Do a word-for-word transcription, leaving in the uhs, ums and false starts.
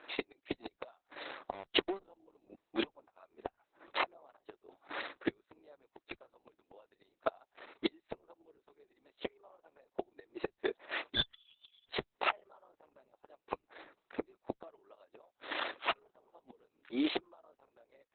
퀴즈니까 어, 기본 선물은 무조건 나갑니다. 참여만 하셔도. 그리고 승리하면 굵직한 선물도 모아드리니까 일 등 선물을 소개해드리면 십이만 원 상당의 고급 냄비 세트, 십팔만 원 상당의 화장품, 굉장히 고가로 올라가죠. 삼 등 선물은 이십만 원 상당의